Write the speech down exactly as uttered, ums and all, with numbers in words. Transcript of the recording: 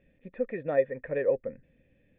He took his knife and cut it open.